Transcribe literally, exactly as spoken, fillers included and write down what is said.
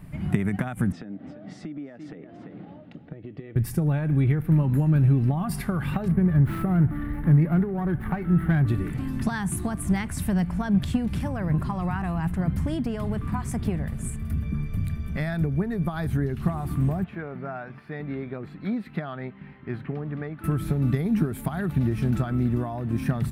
David Gottfredson, C B S eight. Thank you, David. Still ahead, we hear from a woman who lost her husband and son in the underwater Titan tragedy. Plus, what's next for the Club Q killer in Colorado after a plea deal with prosecutors? And a wind advisory across much of uh, San Diego's East County is going to make for some dangerous fire conditions. I'm meteorologist Sean